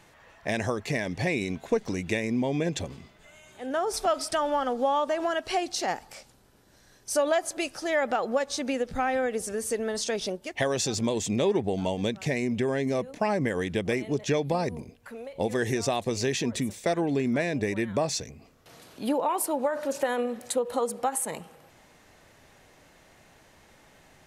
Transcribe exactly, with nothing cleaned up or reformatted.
And her campaign quickly gained momentum. And those folks don't want a wall, they want a paycheck. So let's be clear about what should be the priorities of this administration. Get Harris's most notable moment came during a primary debate with Joe Biden over his opposition to federally mandated busing. You also worked with them to oppose busing.